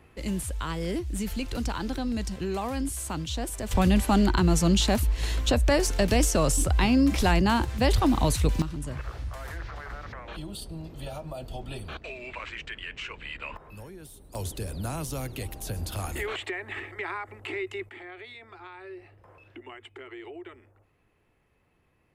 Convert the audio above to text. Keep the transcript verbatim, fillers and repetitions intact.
ins All. Sie fliegt unter anderem mit Lawrence Sanchez, der Freundin von Amazon-Chef Jeff Bezos. Ein kleiner Weltraumausflug machen sie. Houston, wir haben ein Problem. Oh, was ist denn jetzt schon wieder? Neues aus der NASA-Gag-Zentrale. Houston, wir haben Katy Perry im All. Du meinst Perry Roden?